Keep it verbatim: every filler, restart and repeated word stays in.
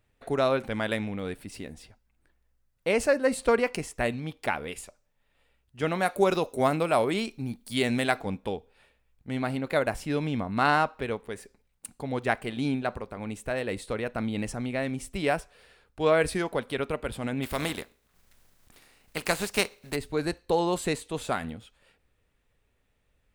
curado el tema de la inmunodeficiencia. Esa es la historia que está en mi cabeza. Yo no me acuerdo cuándo la oí ni quién me la contó. Me imagino que habrá sido mi mamá, pero pues como Jacqueline, la protagonista de la historia, también es amiga de mis tías, pudo haber sido cualquier otra persona en mi familia. El caso es que después de todos estos años,